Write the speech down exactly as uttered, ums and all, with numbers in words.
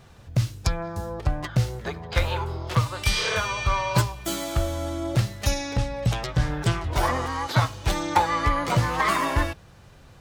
They came from the jungle. Winds up in the night.